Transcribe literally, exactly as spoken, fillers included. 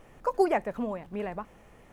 ก็กูอยากจะขโมยอ่ะมีอะไรปะ